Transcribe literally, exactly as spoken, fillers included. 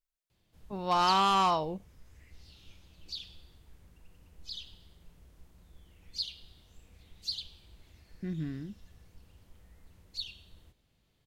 Wow. Hı hı.